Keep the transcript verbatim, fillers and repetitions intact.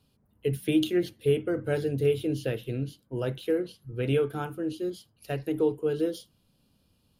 It features paper presentation sessions, lectures, video conferences, technical quizzes.